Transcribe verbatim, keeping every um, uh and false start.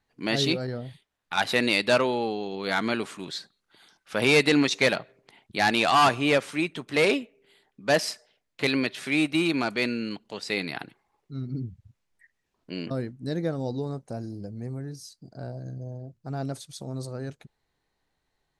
ايوه ماشي، ايوه. عشان يقدروا يعملوا فلوس. فهي دي المشكلة. يعني اه هي free to play، بس كلمة free دي ما بين قوسين يعني. م-م. مم. طيب نرجع لموضوعنا بتاع الميموريز. آه انا عن نفسي بس وانا صغير